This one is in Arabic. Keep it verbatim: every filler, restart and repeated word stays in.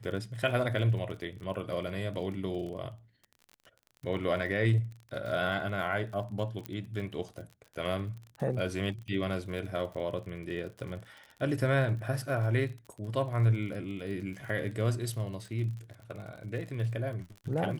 ده رسمي. خالد انا كلمته مرتين. المره الاولانيه بقول له بقول له انا جاي، آه، انا عاي... بطلب ايد بنت اختك، تمام، حلو. آه، زميلتي وانا زميلها وحوارات من ديت، تمام. قال لي تمام هسأل عليك، وطبعا ال... ال... الح- الجواز اسمه ونصيب. فانا اتضايقت من الكلام لا الكلام